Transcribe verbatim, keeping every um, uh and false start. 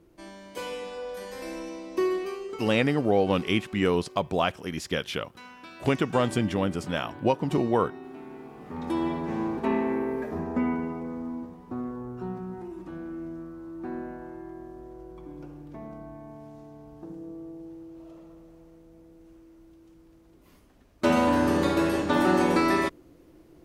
landing a role on H B O's A Black Lady sketch show. Quinta Brunson joins us now. Welcome to A Word.